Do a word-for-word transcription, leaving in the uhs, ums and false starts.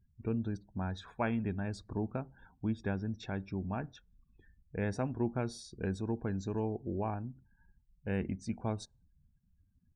Don't risk much. Find a nice broker which doesn't charge you much. Uh, some brokers uh, zero point zero one uh, it's equals